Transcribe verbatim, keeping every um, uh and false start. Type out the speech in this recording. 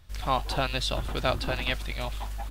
can't turn this off without turning everything off.